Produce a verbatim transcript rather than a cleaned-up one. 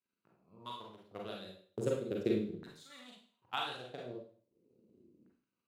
mogą być problemy z aplikacjami publicznymi, ale że